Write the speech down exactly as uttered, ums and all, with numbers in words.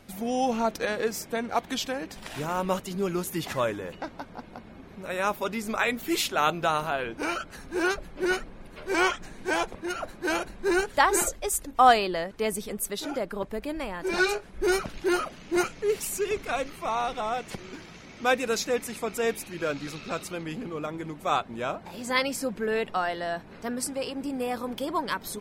Wo hat er es denn abgestellt? Ja, mach dich nur lustig, Keule. Naja, vor diesem einen Fischladen da halt. Das ist Eule, der sich inzwischen der Gruppe genähert hat. Ich sehe kein Fahrrad. Meint ihr, das stellt sich von selbst wieder an diesem Platz, wenn wir hier nur lang genug warten, ja? Ey, sei nicht so blöd, Eule. Dann müssen wir eben die nähere Umgebung absuchen.